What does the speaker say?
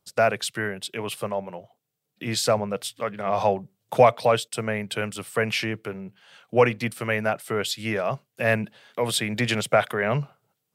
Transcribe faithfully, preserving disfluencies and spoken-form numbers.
that experience, it was phenomenal. He's someone that's, you know, I hold quite close to me in terms of friendship and what he did for me in that first year. And obviously Indigenous background,